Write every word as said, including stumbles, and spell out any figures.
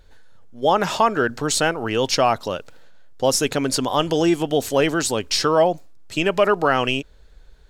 one hundred percent real chocolate. Plus, they come in some unbelievable flavors like churro, peanut butter brownie,